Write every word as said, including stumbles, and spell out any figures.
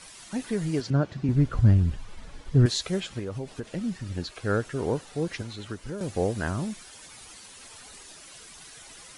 I fear he is not to be reclaimed. There is scarcely a hope that anything in his character or fortunes is repairable now.